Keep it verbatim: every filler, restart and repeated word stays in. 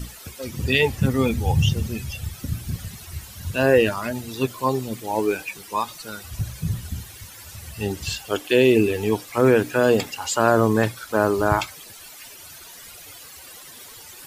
Ik vind het rooibox, dat is. Nee, ja, en ze kan het wel weer wachten. En het deel en je probeert krijgen, dat zou je met wel.